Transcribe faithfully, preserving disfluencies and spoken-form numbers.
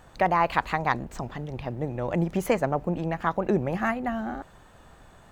ก็ได้ค่ะทางงาน สองพันหนึ่ง แถมหนึ่งเนอะอันนี้พิเศษสำหรับคุณอิงนะคะคนอื่นไม่ให้นะ